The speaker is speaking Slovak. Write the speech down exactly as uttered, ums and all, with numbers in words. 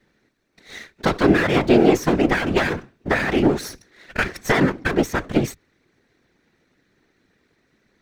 Toto nariadenie som vydal ja, Darius, a chcem, aby sa prísť